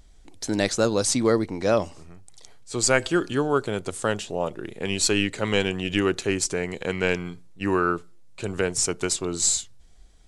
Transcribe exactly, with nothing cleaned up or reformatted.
to the next level. Let's see where we can go. Mm-hmm. So Zach, you're you're working at the French Laundry, and you say you come in and you do a tasting, and then you were convinced that this was